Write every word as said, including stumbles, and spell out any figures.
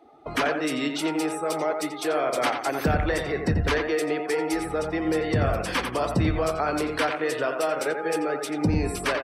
Madiichini samatichara Ankatle hiti trege ni pengi sati meyar Bastiva ani kate laga repe na chinisa